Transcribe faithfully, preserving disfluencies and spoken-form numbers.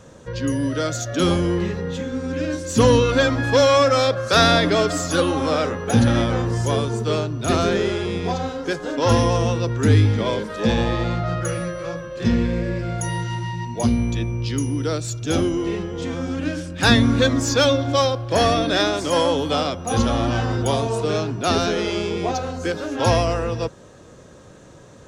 Judas do sold him for a bag of silver. Bitter was the night before the break of day. What did Judas do? Hang himself upon an altar. Bitter was the night before the